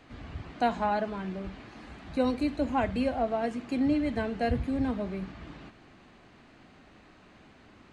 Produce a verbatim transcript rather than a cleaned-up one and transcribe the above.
ਤਾਂ ਹਾਰ ਮੰਨ ਲਓ, ਕਿਉਂਕਿ ਤੁਹਾਡੀ ਆਵਾਜ਼ ਕਿੰਨੀ ਵੀ ਦਮਦਾਰ ਕਿਉਂ ਨਾ ਹੋਵੇ,